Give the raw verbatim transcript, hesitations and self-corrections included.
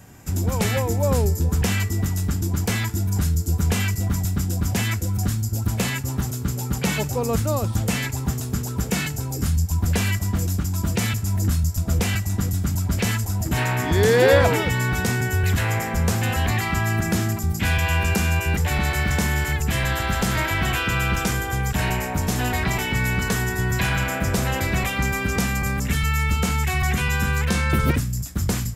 Whoa, whoa, whoa. Ο Κολονός. Yeah.